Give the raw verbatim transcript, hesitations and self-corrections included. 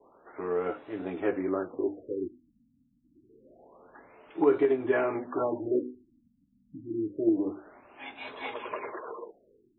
for uh, anything heavy like this. So we're getting down gradually.